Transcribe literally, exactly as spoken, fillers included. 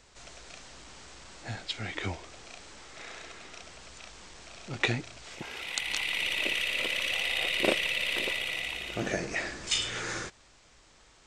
Yeah, it's very cool. Okay. Okay.